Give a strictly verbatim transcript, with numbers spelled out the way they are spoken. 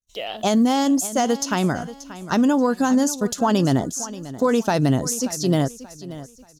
Yeah. And then and set, then a set a timer. I'm going to work on this for twenty minutes, forty-five minutes, sixty minutes.